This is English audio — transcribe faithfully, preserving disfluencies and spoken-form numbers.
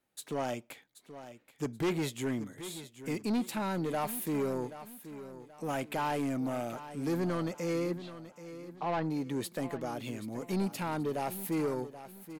like like the biggest dreamers. The biggest dreamers. Anytime that I feel, that I feel like I am uh, living on the edge, all I need to do is think about him. Or anytime that I feel